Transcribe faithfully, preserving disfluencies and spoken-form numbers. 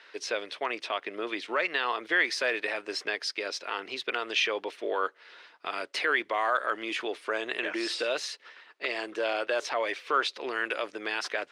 at seven twenty talking movies. Right now, I'm very excited to have this next guest on. He's been on the show before. Uh, Terry Barr, our mutual friend, introduced yes. us. And uh, that's how I first learned of the mascot